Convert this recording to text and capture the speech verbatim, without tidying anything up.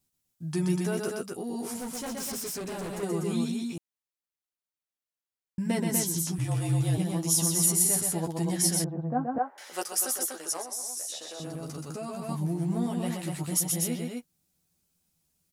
de méthode aux frontières de ce que la théorie. Même si nous pouvions réunir les conditions nécessaires pour obtenir ce résultat, votre simple présence, la chaleur de votre corps, vos mouvements, l'air que vous respirez,